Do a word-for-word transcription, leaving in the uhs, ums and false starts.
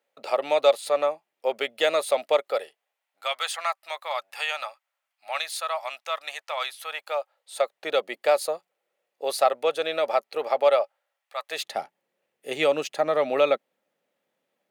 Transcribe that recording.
ଧର୍ମ ଦର୍ଶନ ଓ ବିଜ୍ଞାନ ସମ୍ପର୍କରେ ଗବେଷଣାତ୍ମକ ଅଧ୍ୟୟନ ମଣିଷର ଅନ୍ତର୍ନିହିତ ଐଶ୍ୱରିକ ଶକ୍ତିର ବିକାଶ ଓ ସାର୍ବଜନୀନ ଭାତୃଭାବର ପ୍ରତିଷ୍ଠା ଏହି ଅନୁଷ୍ଠାନର ମୂଳ ଲକ୍ଷ୍ୟ।